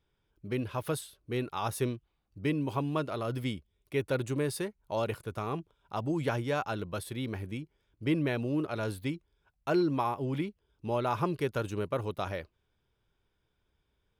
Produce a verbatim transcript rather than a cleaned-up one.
بن حفص بن عاصم بن محمد العدوی کے ترجمے سے اور اختتام ابو یحییٰ البصری مہدی بن میمون الازدی المعولی مولاھم کے ترجمے پر ہوتا ہے۔